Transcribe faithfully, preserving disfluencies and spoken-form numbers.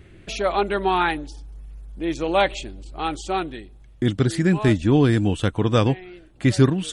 Russia undermines these elections on Sunday. El presidente y yo hemos acordado que si Rusia